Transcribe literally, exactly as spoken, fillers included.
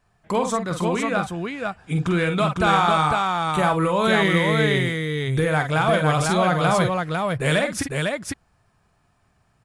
cosas de su, cosas vida, de su vida, incluyendo, incluyendo hasta, hasta que habló de, que habló de, de la clave, cuál ha sido la clave, la clave del éxito, del éxito.